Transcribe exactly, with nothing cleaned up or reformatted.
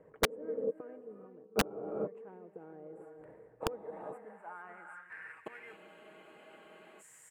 Was there a defining moment in your child's eyes, or your husband's eyes, or your